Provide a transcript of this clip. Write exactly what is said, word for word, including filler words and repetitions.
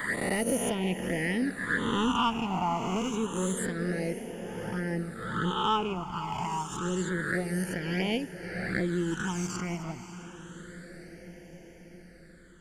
That's a sonic fan. I'm talking about what does your voice sound like on an audio podcast? What does your brain say? Are you talking straight like